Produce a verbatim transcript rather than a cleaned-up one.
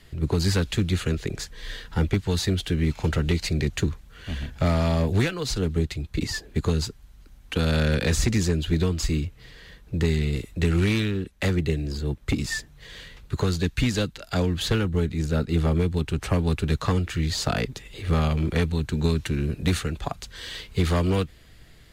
because these are two different things, and people seems to be contradicting the two. Mm-hmm. Uh, we are not celebrating peace because uh, as citizens we don't see the the real evidence of peace. Because the peace that I will celebrate is that if I'm able to travel to the countryside, if I'm able to go to different parts, if I'm not